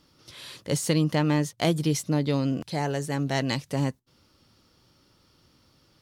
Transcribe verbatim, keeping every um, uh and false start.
De szerintem ez egyrészt nagyon kell az embernek, tehát